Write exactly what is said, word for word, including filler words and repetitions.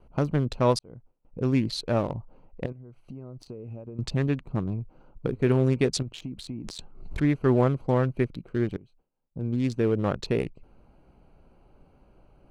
Husband tells her Elise, Elle, and her fiancé had intended coming, but could only get some cheap seats, three for one floor and fifty cruisers, and these they would not take.